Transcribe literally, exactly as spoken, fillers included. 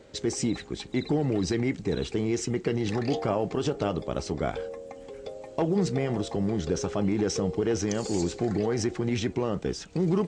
específicos e como os hemípteras têm esse mecanismo bucal projetado para sugar. Alguns membros comuns dessa família são, por exemplo, os pulgões e funis de plantas, um grupo